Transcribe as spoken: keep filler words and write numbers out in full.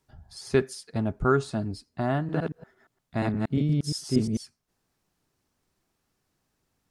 sits in a person's hand and he sees.